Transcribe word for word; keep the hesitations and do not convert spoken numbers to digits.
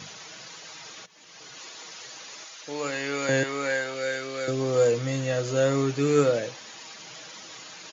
Ой, ой, ой, ой, ой, ой, меня зовут Ой.